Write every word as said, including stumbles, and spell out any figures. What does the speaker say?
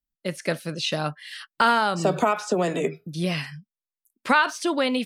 It's good for the show. Um, so props to Wendy. Yeah. Props to Wendy